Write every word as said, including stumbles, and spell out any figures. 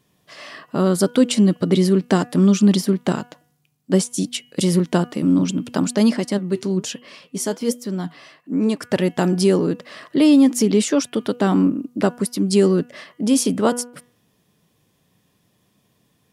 заточены под результат, им нужен результат. Достичь результата им нужно, потому что они хотят быть лучше. И, соответственно, некоторые там делают ленятся или еще что-то там, допустим, делают десять-двадцать